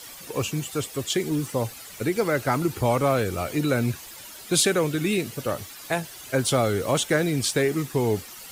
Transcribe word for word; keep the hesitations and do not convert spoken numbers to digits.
og synes, der står ting udenfor, og det kan være gamle potter eller et eller andet, så sætter hun det lige ind på døren. Ja. Altså øh, også gerne i en stabel på